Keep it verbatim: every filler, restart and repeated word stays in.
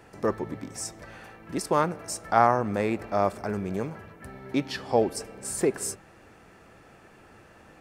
purple B Bs. These ones are made of aluminum. Each holds six.